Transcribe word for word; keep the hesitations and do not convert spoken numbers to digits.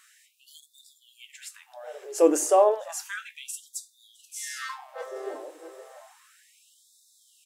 Interesting. So the song is fairly basic.